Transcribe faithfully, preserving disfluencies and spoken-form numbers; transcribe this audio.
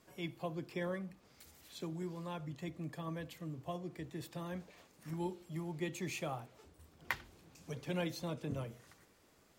a public hearing, so we will not be taking comments from the public at this time. You will, you will get your shot, but tonight's not the night.